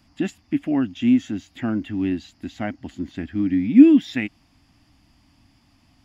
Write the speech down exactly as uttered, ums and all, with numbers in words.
Just before Jesus turned to his disciples and said, "Who do you say